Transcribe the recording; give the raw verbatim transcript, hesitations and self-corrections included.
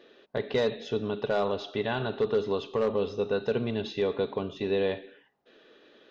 Aquest sotmetrà l'aspirant a totes les proves de determinació que considere.